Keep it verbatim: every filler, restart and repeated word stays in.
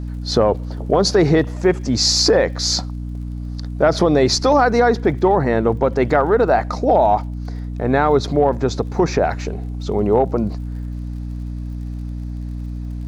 So once they hit fifty-six, that's when they still had the ice pick door handle, but they got rid of that claw, and now it's more of just a push action. So when you open